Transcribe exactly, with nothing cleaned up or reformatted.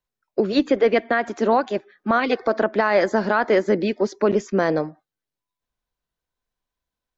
У віці дев'ятнадцяти років Малік потрапляє за грати за бійку з полісменом.